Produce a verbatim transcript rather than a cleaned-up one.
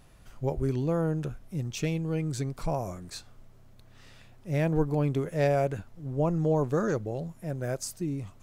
what we learned in chain rings and cogs. And we're going to add one more variable, and that's the